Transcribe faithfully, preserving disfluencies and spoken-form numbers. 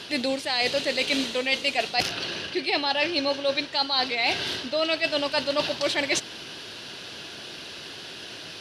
इतनी दूर से आए तो थे लेकिन डोनेट नहीं कर पाए क्योंकि हमारा हीमोग्लोबिन कम आ गया है। दोनों के दोनों का दोनों कुपोषण के